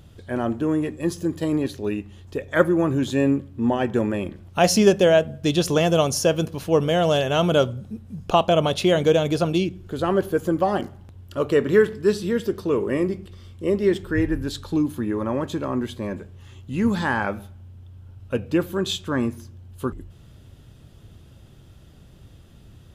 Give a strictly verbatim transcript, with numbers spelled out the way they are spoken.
And I'm doing it instantaneously to everyone who's in my domain. I see that they're at, they just landed on seventh before Maryland, and I'm going to pop out of my chair and go down and get something to eat. Because I'm at fifth and Vine. Okay, but here's, this, here's the clue. Andy, Andy has created this clue for you, and I want you to understand it. You have a different strength for